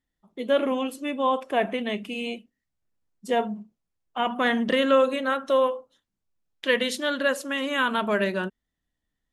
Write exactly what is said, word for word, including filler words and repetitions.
इधर रूल्स भी बहुत कठिन है कि जब आप एंट्री लोगी ना तो ट्रेडिशनल ड्रेस में ही आना पड़ेगा।